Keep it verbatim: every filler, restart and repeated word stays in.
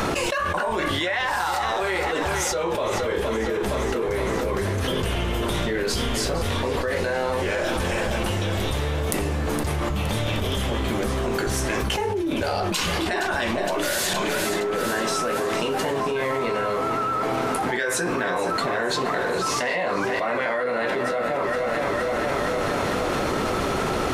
Oh yeah! Wait, like it's so fun. So wait, let me get, let me go over here. You're just so punk right now. Yeah, yeah. Working with punkers. Can you not? Can I more? Nice like paint in here, you know. We got sitting now. Cars and cars. I am. Buy my art on iTunes dot com.